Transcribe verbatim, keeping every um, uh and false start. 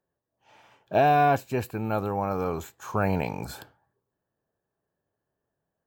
Ah, it's just another one of those trainings.